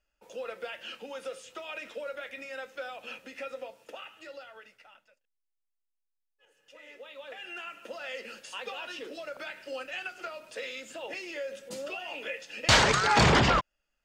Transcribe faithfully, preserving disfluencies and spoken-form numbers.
quarterback who is a starting quarterback in the N F L because of a popularity contest. Wait, wait, wait. Cannot play starting quarterback for an N F L team. So, he is garbage.